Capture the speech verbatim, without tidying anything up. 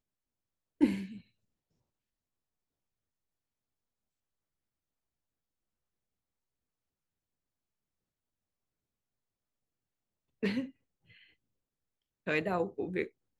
Khởi đầu của việc